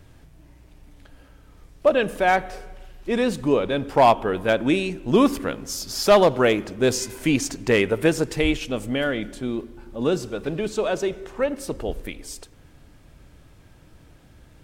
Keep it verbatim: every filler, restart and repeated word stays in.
But in fact, it is good and proper that we Lutherans celebrate this feast day, the visitation of Mary to Elizabeth, and do so as a principal feast.